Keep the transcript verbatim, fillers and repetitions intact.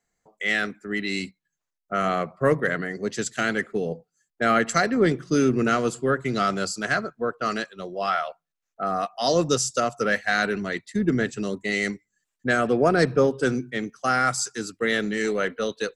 and three D uh, programming, which is kind of cool. Now, I tried to include when I was working on this, and I haven't worked on it in a while, uh, all of the stuff that I had in my two-dimensional game. Now, the one I built in, in class is brand new. I built it